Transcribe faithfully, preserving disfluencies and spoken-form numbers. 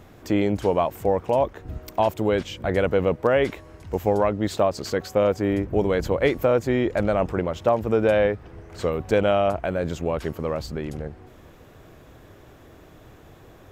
to about four o'clock, after which I get a bit of a break before rugby starts at six thirty, all the way till eight thirty, and then I'm pretty much done for the day. So dinner, and then just working for the rest of the evening.